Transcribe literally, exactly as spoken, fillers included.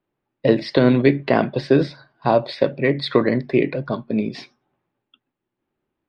Elsternwick campuses have separate student theatre companies.